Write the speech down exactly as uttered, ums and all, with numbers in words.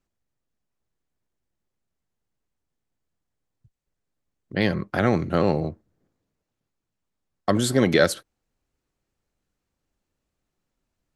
Man, I don't know. I'm just gonna guess